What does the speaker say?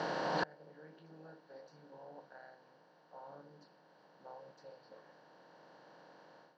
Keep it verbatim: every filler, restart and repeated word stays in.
An irregular petiole and armed mounting.